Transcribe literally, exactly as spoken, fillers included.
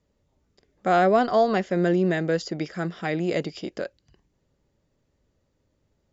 but I want all my family members to become highly educated